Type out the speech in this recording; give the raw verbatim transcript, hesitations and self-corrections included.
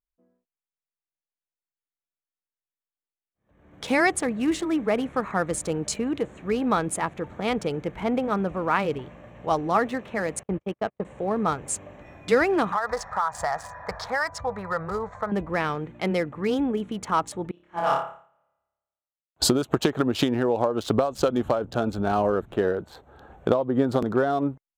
Carrots are usually ready for harvesting two to three months after planting, depending on the variety, while larger carrots can take up to four months. During the harvest process, the carrots will be removed from the ground and their green leafy tops will be cut off. So this particular machine here will harvest about seventy-five tons an hour of carrots. It all begins on the ground.